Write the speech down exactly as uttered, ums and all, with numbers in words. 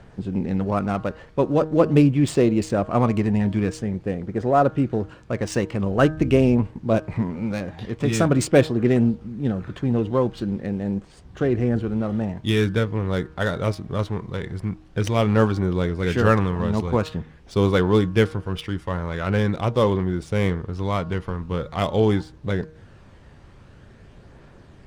and, and whatnot. But but what what made you say to yourself, I want to get in there and do that same thing? Because a lot of people, like I say, can like the game, but it takes yeah. somebody special to get in, you know, between those ropes and, and, and trade hands with another man. Yeah, it's definitely like I got that's that's one, like it's, it's a lot of nervousness, like it's like sure. adrenaline rush. No like, question. So it's like really different from street fighting. Like I didn't, I thought it was gonna be the same. It's a lot different, but I always like.